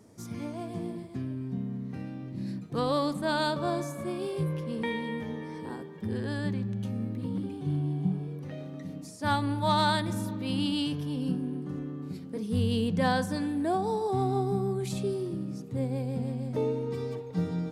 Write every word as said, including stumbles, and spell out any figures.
Both of us thinking how good it can be. Someone is speaking, but he doesn't know she's there.